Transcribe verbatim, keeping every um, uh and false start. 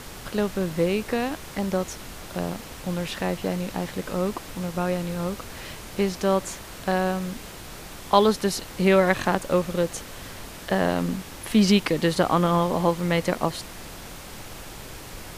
afgelopen weken, en dat uh, onderschrijf jij nu eigenlijk ook, onderbouw jij nu ook, is dat um, alles dus heel erg gaat over het um, fysieke, dus de anderhalve meter afstand